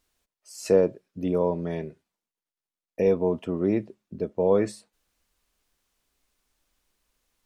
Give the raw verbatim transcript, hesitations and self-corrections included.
said the old man. "Able to read the voice?"